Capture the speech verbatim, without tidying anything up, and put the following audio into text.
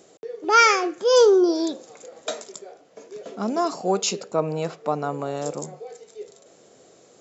она хочет ко мне в панамеру